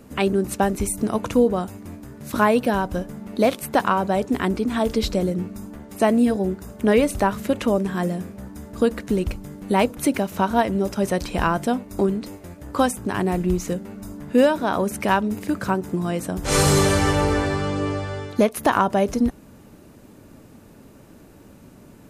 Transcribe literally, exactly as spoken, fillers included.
einundzwanzigsten Oktober. Freigabe. Letzte Arbeiten an den Haltestellen. Sanierung. Neues Dach für Turnhalle. Rückblick. Leipziger Pfarrer im Nordhäuser Theater und Kostenanalyse. Höhere Ausgaben für Krankenhäuser. Letzte Arbeiten